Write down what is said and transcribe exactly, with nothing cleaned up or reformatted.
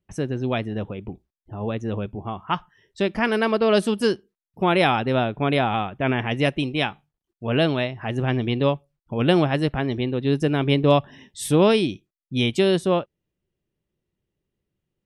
设这是外资的回补，好，外资的回补哈，好，所以看了那么多的数字，看掉啊，对吧？看掉啊，当然还是要定调。我认为还是盘整偏多，我认为还是盘整偏多，就是震荡偏多，所以也就是说，